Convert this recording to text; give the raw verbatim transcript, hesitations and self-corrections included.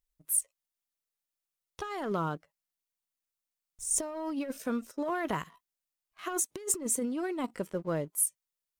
Dialogue. So you're from Florida. How's business in your neck of the woods?